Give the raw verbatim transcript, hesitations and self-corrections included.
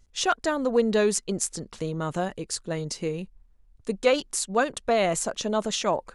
"Shut down the windows instantly, mother," exclaimed he. "The gates won't bear such another shock."